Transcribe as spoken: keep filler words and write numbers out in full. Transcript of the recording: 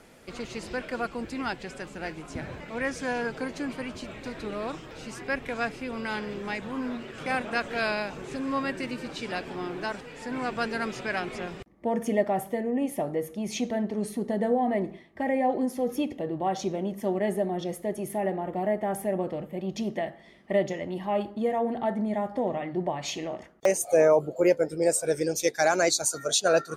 Și sper că va continua această tradiție. Urez Crăciun fericit tuturor și sper că va fi un an mai bun, chiar dacă sunt momente dificile acum, dar să nu abandonăm speranța. Porțile castelului s-au deschis și pentru sute de oameni care i-au însoțit pe dubașii veniți să ureze majestății sale Margareta sărbători fericite. Regele Mihai era un admirator al dubașilor. Este o bucurie pentru mine să revin în fiecare an aici la săvârșire alături